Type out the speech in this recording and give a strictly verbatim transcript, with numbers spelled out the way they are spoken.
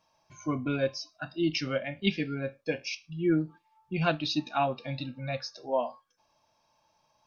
four bullets at each other, and if a bullet touched you, you had to sit out until the next war.